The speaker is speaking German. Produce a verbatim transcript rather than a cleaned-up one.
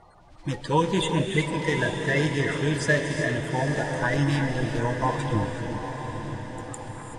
Methodisch entwickelte Lattei hier frühzeitig eine Form der teilnehmenden Beobachtung.